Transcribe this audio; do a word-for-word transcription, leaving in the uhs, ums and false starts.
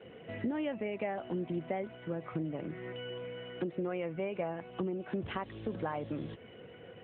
Neue Wege, um die Welt zu erkunden. Und neue Wege, um in Kontakt zu bleiben.